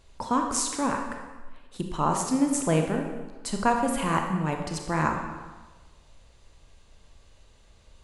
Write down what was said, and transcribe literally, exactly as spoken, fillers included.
Clock struck. He paused in its labor, took off his hat, and wiped his brow.